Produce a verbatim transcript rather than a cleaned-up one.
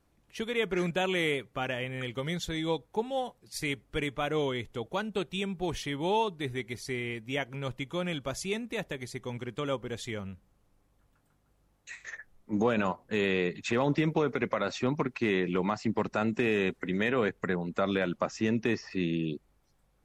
Yo quería preguntarle, para en el comienzo, digo, ¿cómo se preparó esto? ¿Cuánto tiempo llevó desde que se diagnosticó en el paciente hasta que se concretó la operación? Bueno, eh, lleva un tiempo de preparación porque lo más importante primero es preguntarle al paciente si,